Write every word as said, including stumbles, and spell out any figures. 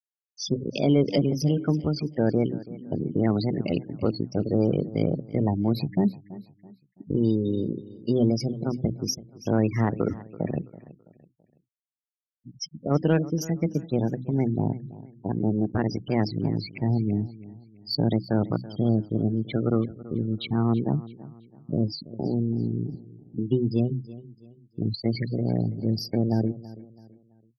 Sí, él, es- él es el compositor, el, el- digamos, el, el compositor de, de, de la música y, y él es el trompetista, Roy Hargrove, correcto. Sí, otro artista que te quiero recomendar, también me parece que hace una música genial, sobre todo porque tiene mucho groove y mucha onda, es un D J, no sé si se dice el ahorita,